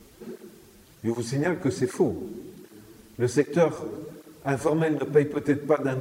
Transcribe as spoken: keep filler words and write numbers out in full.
Je vous signale que c'est faux. Le secteur informel ne paye peut-être pas d'impôts